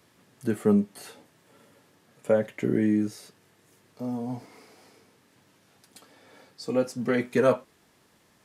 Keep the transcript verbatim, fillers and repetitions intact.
different factories. Uh, so let's break it up.